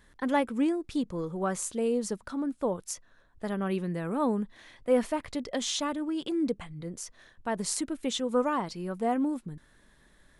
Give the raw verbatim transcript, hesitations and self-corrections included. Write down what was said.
and like real people who are slaves of common thoughts that are not even their own, they affected a shadowy independence by the superficial variety of their movement.